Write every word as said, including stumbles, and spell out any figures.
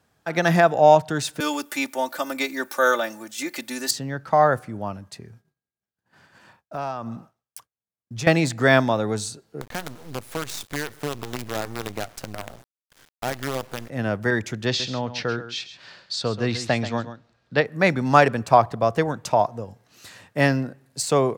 I'm not going to have altars filled with people and come and get your prayer language. You could do this in your car if you wanted to. Um, Jenny's grandmother was kind of the first Spirit-filled believer I really got to know. I grew up in, in a very traditional, traditional church, church, so, so these, these things, things weren't, weren't they maybe might have been talked about. They weren't taught, though. And so